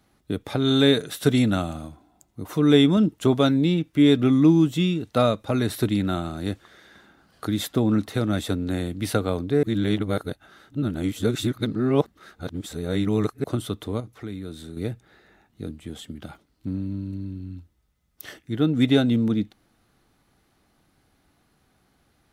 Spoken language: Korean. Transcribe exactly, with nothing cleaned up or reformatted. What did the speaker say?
팔레스트리나, 풀네임은 조반니 피에르루지 다 팔레스트리나의 그리스도인을 태어나셨네 미사 가운데 레이르바가 나유시작시로 미사야 이로 콘서트와 플레이어즈의 연주였습니다. 음, 이런 위대한 인물이